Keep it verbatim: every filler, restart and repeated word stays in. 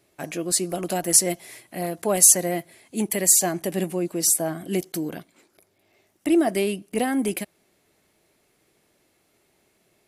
così valutate se eh, può essere interessante per voi questa lettura. Prima dei grandi